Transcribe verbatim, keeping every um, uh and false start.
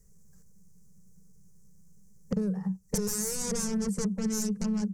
Claro, claro, no se pone como